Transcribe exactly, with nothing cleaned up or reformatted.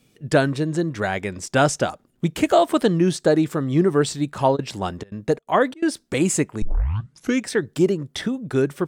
Dungeons and Dragons Dust Up. We kick off with a new study from University College London that argues basically fakes are getting too good for